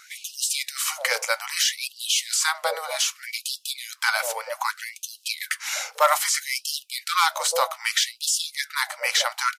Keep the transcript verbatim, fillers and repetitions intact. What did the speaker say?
Függetlenül is így szemben ül, és mindig így élő telefonjukat nyomkodják. Parafizikai gépként találkoztak, mégsem beszélgetnek, mégsem tört